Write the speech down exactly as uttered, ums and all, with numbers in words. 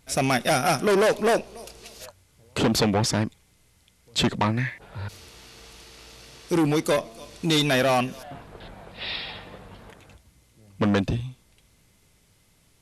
សម័យអើលោកលោកលោកខ្ញុំសូមបងសែមជាក្បាលណាឬមួយក៏នាយណៃរ៉នមិនមែនទេ